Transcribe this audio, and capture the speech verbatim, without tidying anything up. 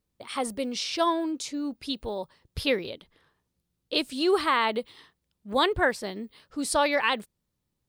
has been shown to people, period. If you had one person who saw your ad